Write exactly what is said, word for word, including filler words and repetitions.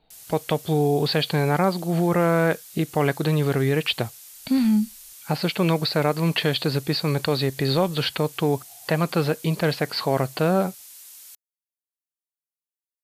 по-топло усещане на разговора и по-леко да ни върви речта. Mm-hmm. Аз също много се радвам, че ще записваме този епизод, защото темата за интерсекс хората